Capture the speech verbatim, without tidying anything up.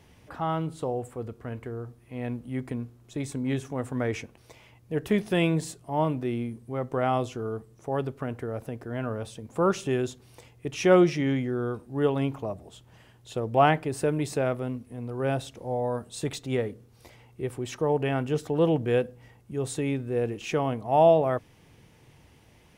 console for the printer, and you can see some useful information. There are two things on the web browser for the printer I think are interesting. First is it shows you your real ink levels. So black is seventy-seven and the rest are sixty-eight. If we scroll down just a little bit, you'll see that it's showing all our